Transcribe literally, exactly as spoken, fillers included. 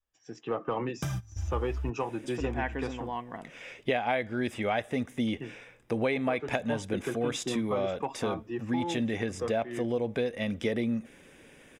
C'est ce qui va permettre, ça va être une genre de deuxième éducation. Yeah, I agree with you. I think the the way Mike Pettine has been forced to uh, to reach into his depth a little bit and getting